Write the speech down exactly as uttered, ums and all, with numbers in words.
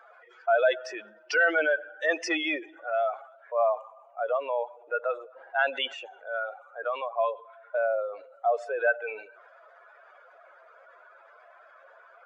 I like to germinate into you. Uh, well, I don't know. That doesn't. And each. Uh, I don't know how. Uh, I'll say that in.